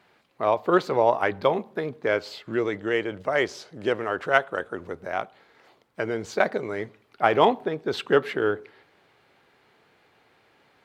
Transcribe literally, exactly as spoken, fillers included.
Well, first of all, I don't think that's really great advice given our track record with that. And then secondly, I don't think the scripture